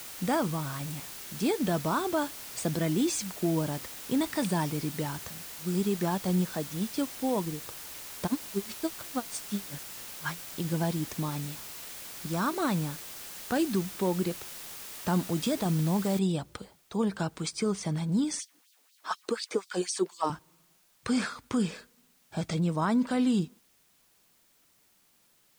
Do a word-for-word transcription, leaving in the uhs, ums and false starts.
да Ваня. Дед да баба собрались в город и наказали ребятам: вы, ребята, не ходите в погреб, там выставка вас съест. Ваня и говорит Мане: я, Маня, пойду в погреб. Там у деда много репы. Только опустился на низ, а пыхтелка из угла: пых-пых, это не Ванька ли?